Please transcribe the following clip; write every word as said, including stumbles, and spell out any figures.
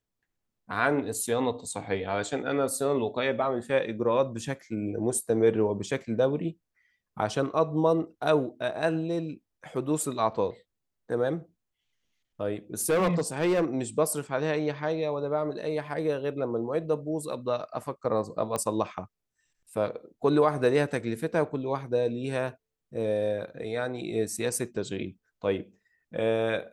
عن الصيانة التصحيحية، علشان أنا الصيانة الوقائية بعمل فيها إجراءات بشكل مستمر وبشكل دوري عشان أضمن أو أقلل حدوث الأعطال. تمام. طيب الصيانة تمام. التصحيحية مش بصرف عليها أي حاجة ولا بعمل أي حاجة غير لما المعدة تبوظ أبدأ أفكر أز- أبقى أصلحها. فكل واحدة ليها تكلفتها وكل واحدة ليها آه، يعني آه، سياسة تشغيل. طيب آه،